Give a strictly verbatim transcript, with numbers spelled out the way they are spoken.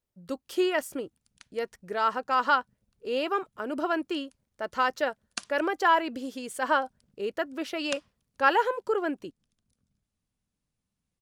दुःखी अस्मि यत् ग्राहकाः एवम् अनुभवन्ति तथा च कर्मचारिभिः सह एतद्विषये कलहं कुर्वन्ति।